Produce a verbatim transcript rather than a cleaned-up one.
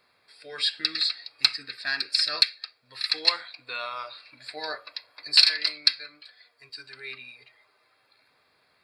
four screws into the fan itself before the before inserting them into the radiator.